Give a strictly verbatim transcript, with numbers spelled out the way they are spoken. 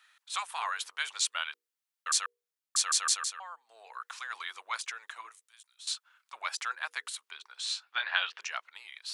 So far as the businessman is far more clearly the Western code of business, the Western ethics of business, than has the Japanese.